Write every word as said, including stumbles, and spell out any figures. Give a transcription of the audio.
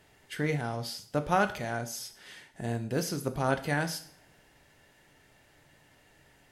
Treehouse, the podcast, and this is the podcast